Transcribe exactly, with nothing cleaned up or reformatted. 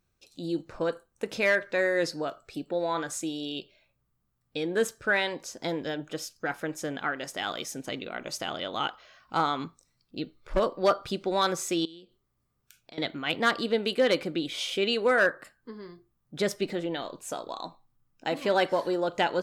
you put the characters, what people want to see in this print, and I'm just referencing Artist Alley since I do Artist Alley a lot. Um, you put what people want to see, and it might not even be good. It could be shitty work, mm-hmm. just because you know it'll sell well. I feel like what we looked at with